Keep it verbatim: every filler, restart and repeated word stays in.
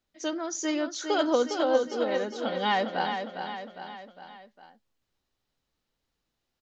真的是一个彻头彻尾的纯爱番。